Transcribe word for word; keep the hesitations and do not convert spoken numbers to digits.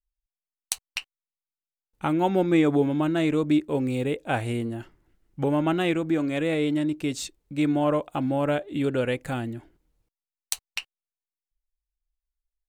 Ang'o momiyo boma ma Nairobi ong'ere ahinya? Boma ma Nairobi ong'ere ahinya nikech gimoro amora yudore kanyo.